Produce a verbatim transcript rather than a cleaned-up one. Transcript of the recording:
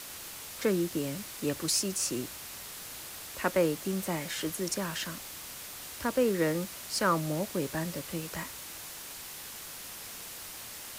这一点也不稀奇。他被钉在十字架上，他被人像魔鬼般的对待。